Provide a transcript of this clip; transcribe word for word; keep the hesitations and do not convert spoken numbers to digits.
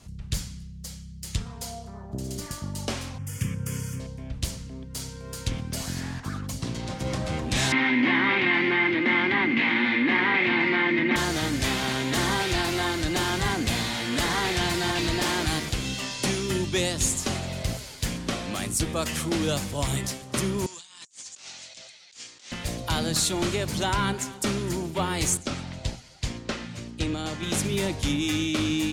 Du bist mein super cooler Freund. Du hast alles schon geplant. Du weißt immer, wie's mir geht.